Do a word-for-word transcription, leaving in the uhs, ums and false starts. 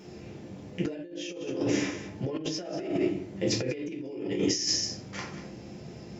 Garden stroganoff, monosabe, and spaghetti bolognese.